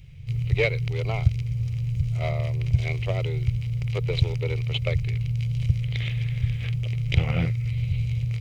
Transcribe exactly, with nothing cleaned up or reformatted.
Forget it, we're not. Um, and try to put this a little bit in perspective. All right.